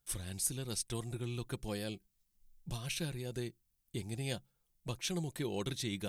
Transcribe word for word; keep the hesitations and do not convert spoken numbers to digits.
ഫ്രാൻസിലെ റെസ്റ്റോറന്റുകളിലൊക്കെ പോയാൽ ഭാഷ അറിയാതെ എങ്ങനെയാ ഭക്ഷണമൊക്കെ ഓർഡർ ചെയ്യുക?